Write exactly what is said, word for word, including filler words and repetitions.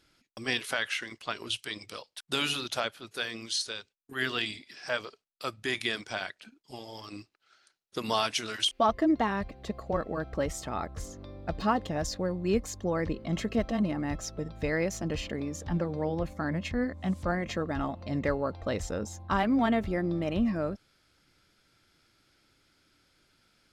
a manufacturing plant was being built. Those are the type of things that really have a, a big impact on the modulars. Welcome back to Court Workplace Talks, a podcast where we explore the intricate dynamics with various industries and the role of furniture and furniture rental in their workplaces. I'm one of your many hosts.